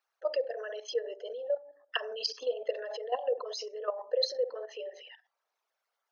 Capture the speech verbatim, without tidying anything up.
que permaneció detenido, Amnistía Internacional lo consideró un preso de conciencia.